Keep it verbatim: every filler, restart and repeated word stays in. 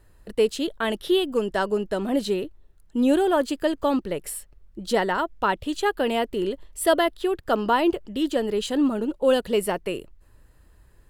वार्तेची आणखी एक गुंतागुंत म्हणजे न्यूरोलॉजिकल कॉम्प्लेक्स, ज्याला पाठीच्या कण्यातील सबअक्यूट कंबाइंड डीजनरेशन म्हणून ओळखले जाते.